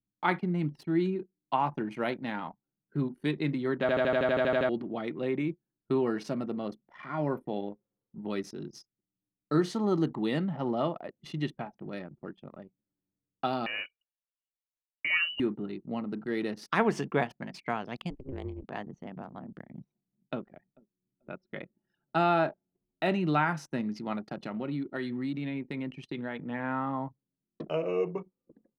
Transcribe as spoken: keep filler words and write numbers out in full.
I can name three authors right now who fit into your old white lady, who are some of the most powerful voices. Ursula Le Guin, hello? I she just passed away, unfortunately. Uh Arguably one of the greatest I was just grasping at straws. I can't think of anything bad to say about librarians. Okay. That's great. Uh, any last things you wanna touch on? What are you are you reading anything interesting right now? Um